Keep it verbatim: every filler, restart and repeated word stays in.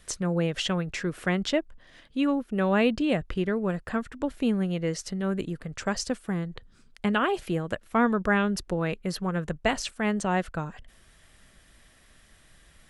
It's no way of showing true friendship. You've no idea, Peter, what a comfortable feeling it is to know that you can trust a friend. And I feel that Farmer Brown's boy is one of the best friends I've got.